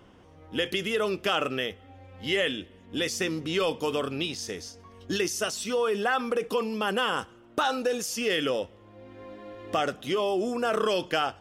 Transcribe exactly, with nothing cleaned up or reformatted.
Le pidieron carne, y él les envió codornices. Les sació el hambre con maná, pan del cielo. Partió una roca